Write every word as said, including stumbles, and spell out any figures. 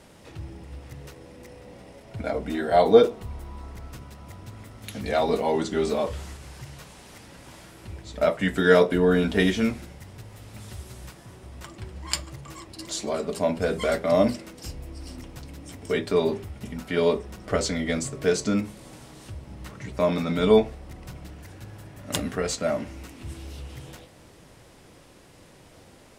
And that would be your outlet. And the outlet always goes up. So after you figure out the orientation, slide the pump head back on. Wait till you can feel it pressing against the piston. Put your thumb in the middle and then press down.